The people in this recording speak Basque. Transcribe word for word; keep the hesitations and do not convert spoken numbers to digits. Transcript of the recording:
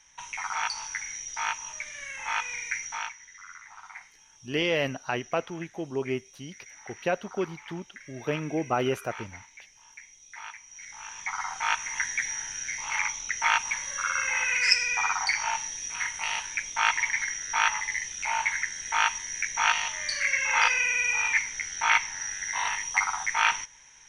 Lehen aipaturiko blogetik kopiatuko ditut hurrengo baieztapenak.